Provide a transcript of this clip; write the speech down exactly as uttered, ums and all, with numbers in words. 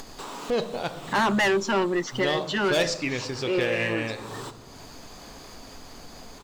Ah beh, non sono freschi, hai no, ragione. Freschi nel senso e... che